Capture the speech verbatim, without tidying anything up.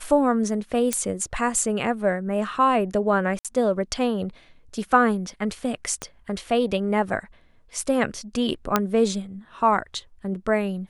Forms and faces passing ever may hide the one I still retain, defined and fixed and fading never, stamped deep on vision, heart, and brain.